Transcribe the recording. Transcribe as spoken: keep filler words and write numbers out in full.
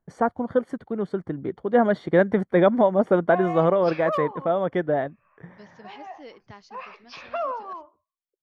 الساعه تكون خلصت تكوني وصلت البيت، خديها مشي كده انت في التجمع مثلا، تعالي الزهراء وارجعي تاني، فاهمه كده يعني. بس بحس انت عشان تتمشى لازم تبقى